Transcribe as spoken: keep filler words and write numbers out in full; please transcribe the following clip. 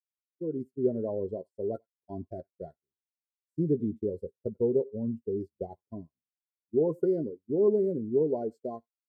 three thousand three hundred dollars off select contact tractors. See the details at Kubota Orange Days dot com. Your family, your land, and your livestock,